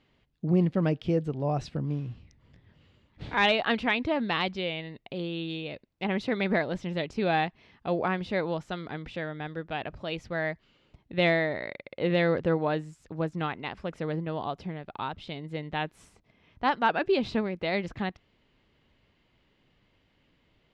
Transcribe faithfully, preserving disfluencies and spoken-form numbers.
Win for my kids, a loss for me. I, I'm trying to imagine a, and I'm sure maybe our listeners are too, uh, a, I'm sure, well, some, I'm sure remember, but a place where there, there, there was, was not Netflix, there was no alternative options. And that's, that, that might be a show right there, just kind of